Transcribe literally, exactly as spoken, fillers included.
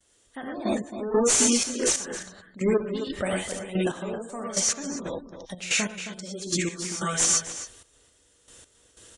At length Will ceased to whisper, drew a deep breath, and the whole forest trembled and shrunk into his usual size.